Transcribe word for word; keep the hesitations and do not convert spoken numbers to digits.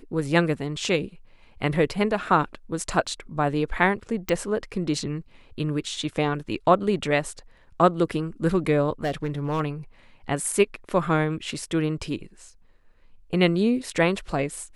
was younger than she, and her tender heart was touched by the apparently desolate condition in which she found the oddly dressed, odd-looking little girl that winter morning. As sick for home, she stood in tears. In a new, strange place,